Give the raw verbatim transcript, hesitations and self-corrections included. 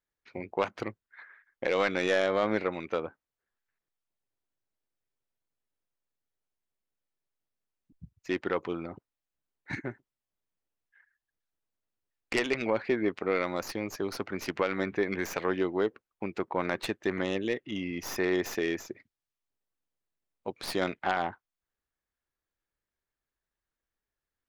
un cuatro. Pero bueno, ya va mi remontada. Sí, pero pues no. ¿Qué lenguaje de programación se usa principalmente en desarrollo web junto con H T M L y C S S? Opción A,